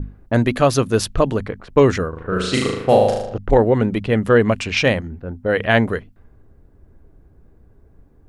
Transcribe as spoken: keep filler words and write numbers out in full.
And because of this public exposure of her secret fault, the poor woman became very much ashamed and very angry.